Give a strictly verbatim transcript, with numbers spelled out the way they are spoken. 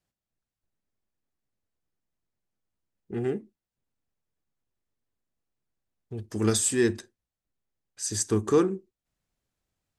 Mhm. Pour la Suède, c'est Stockholm.